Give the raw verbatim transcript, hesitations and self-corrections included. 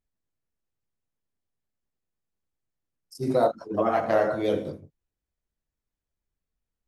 Sí, claro, se van a quedar cubiertos.